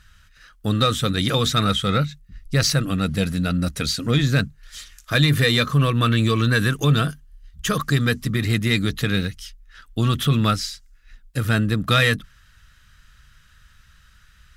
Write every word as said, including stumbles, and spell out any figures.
Ondan sonra ya o sana sorar ya sen ona derdini anlatırsın. O yüzden halifeye yakın olmanın yolu nedir? Ona çok kıymetli bir hediye götürerek, unutulmaz, efendim gayet